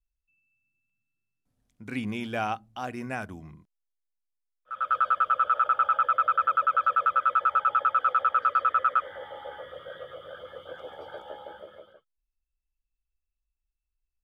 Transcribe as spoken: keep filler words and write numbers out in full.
Rhinella arenarum.